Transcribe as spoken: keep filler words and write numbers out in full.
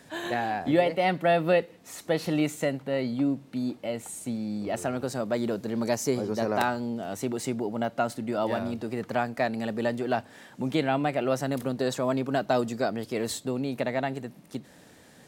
Ya, U I T M Private Specialist Center U P S C. Assalamualaikum sahabat bayi doktor. Terima kasih datang sibuk-sibuk pun datang studio Awani ya. Untuk kita terangkan dengan lebih lanjut lah. Mungkin ramai kat luar sana penonton Astro Awani pun nak tahu juga penyakit Resdo ni. Kadang-kadang kita, kita